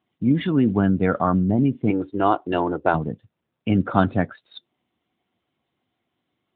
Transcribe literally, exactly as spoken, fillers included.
usually when there are many things not known about it, in contexts